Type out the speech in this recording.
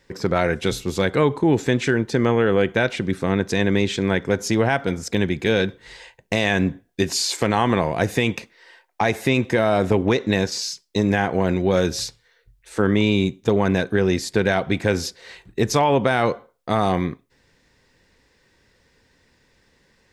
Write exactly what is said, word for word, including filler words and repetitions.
about it just was like, oh, cool, Fincher and Tim Miller, like that should be fun. It's animation. Like, let's see what happens. It's going to be good. And it's phenomenal. I think, I think uh, The Witness in that one was, for me, the one that really stood out because it's all about, um,